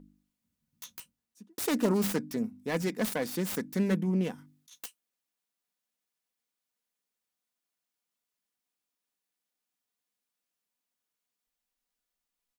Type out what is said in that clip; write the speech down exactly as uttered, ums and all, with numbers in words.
Cikin shekaru sittin ya je ƙasashe sittin na duniya.